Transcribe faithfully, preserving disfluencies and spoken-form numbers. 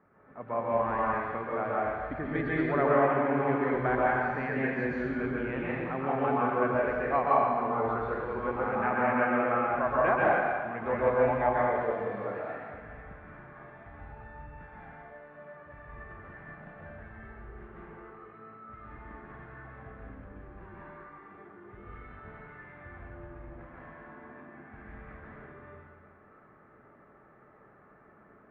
above the line, I spoke about, because basically what I want to do is go back and stand this to the end. I want my athletic up on my circle a little bit. Now that I know that I'm proper depth, I'm going to go ahead and walk out with it like that.